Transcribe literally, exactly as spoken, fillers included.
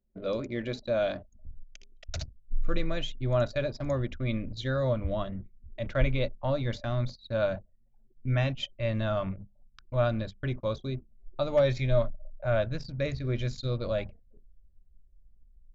though, you're just uh, pretty much, you want to set it somewhere between zero and one, and try to get all your sounds to match and um, loudness pretty closely. Otherwise, you know, uh, this is basically just so that, like,